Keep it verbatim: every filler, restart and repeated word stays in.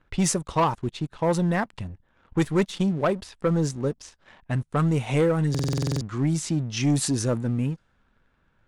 piece of cloth which he calls a napkin, with which he wipes from his lips and from the hair on his greasy juices of the meat.